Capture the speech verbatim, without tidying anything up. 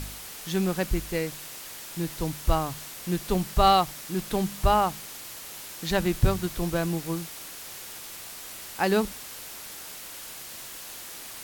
Je me répétais « Ne tombe pas, ne tombe pas, ne tombe pas !» J'avais peur de tomber amoureux. Alors,